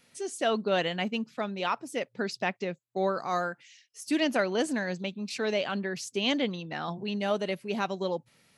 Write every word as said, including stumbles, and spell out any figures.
This is so good. And I think from the opposite perspective for our students, our listeners, making sure they understand an email. We know that if we have a little